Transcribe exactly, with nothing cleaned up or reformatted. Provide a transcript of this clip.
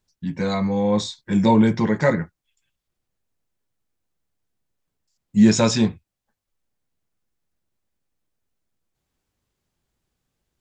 y te damos el doble de tu recarga. Y es así.